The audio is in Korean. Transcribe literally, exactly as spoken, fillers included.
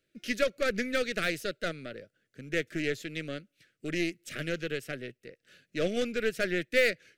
기적과 능력이 다 있었단 말이에요. 근데 그 예수님은 우리 자녀들을 살릴 때, 영혼들을 살릴 때